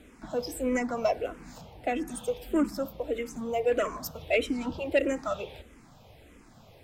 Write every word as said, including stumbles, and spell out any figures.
choć z innego mebla. Każdy z tych twórców pochodził z innego domu, spotkali się dzięki internetowi.